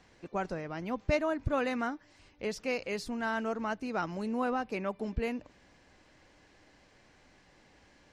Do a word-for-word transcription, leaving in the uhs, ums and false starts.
el cuarto de baño, pero el problema es que es una normativa muy nueva que no cumplen